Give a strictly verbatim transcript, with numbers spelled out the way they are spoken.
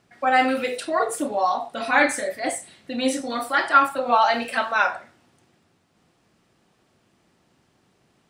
When I move it towards the wall, the hard surface, the music will reflect off the wall and become louder.